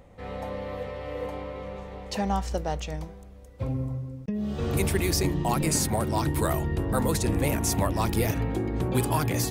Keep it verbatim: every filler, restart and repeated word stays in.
Turn off the bedroom. Introducing August Smart Lock Pro, our most advanced smart lock yet. With August,